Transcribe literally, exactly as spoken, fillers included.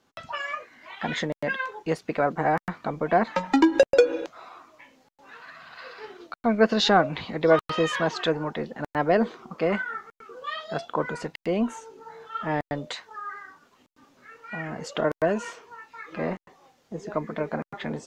connection here. Yes, speak about bhaiya computer. Congratulations, your device is master mode is enabled. Okay, just go to settings and uh, storage. Okay, this computer connection is